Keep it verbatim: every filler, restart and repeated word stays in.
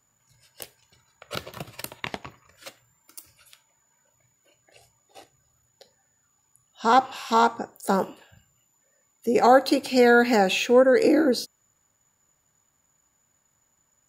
Hop, hop, thump. The Arctic hare has shorter ears